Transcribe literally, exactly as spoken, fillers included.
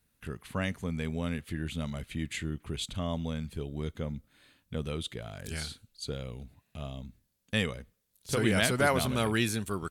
Kirk Franklin, they won it. Fear's Not My Future. Chris Tomlin, Phil Wickham, you know those guys. Yeah. So um, anyway, so yeah, so that was another reason for